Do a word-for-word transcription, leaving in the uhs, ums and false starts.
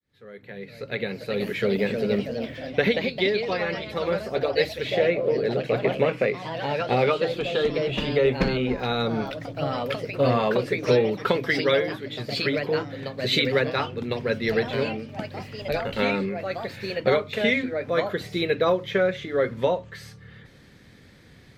Okay, so again, slowly but surely getting to them. The Hate You Give by Angie Thomas. I got this for Shay. Oh, it looks like it's my face. I got this for Shay because she gave me, um, oh, what's it called? Concrete Rose, which is the prequel. So she'd read that, but not read the original. I got Cute by Christina Dolce. I got Cute by Christina Dolce. She wrote Vox.